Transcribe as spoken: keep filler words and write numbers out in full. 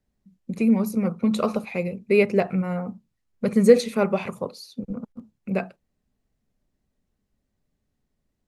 بتيجي مواسم ما بتكونش ألطف حاجة ديت، لا ما ما تنزلش فيها البحر خالص. لا.